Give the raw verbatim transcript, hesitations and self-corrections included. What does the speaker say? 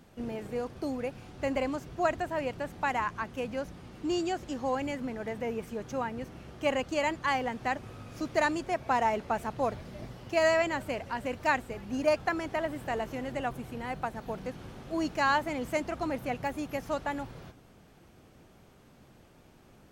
El mes de octubre tendremos puertas abiertas para aquellos niños y jóvenes menores de dieciocho años que requieran adelantar su trámite para el pasaporte. ¿Qué deben hacer? Acercarse directamente a las instalaciones de la Oficina de Pasaportes ubicadas en el Centro Comercial Cacique Sótano